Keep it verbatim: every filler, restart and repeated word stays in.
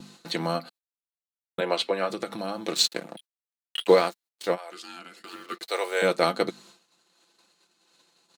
těma, nevím, aspoň já to tak mám prostě, no. Jako já třeba doktorovi a tak, aby